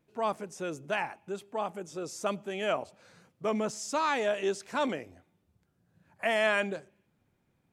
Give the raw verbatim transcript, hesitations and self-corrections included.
prophet says that. This prophet says something else. The Messiah is coming. And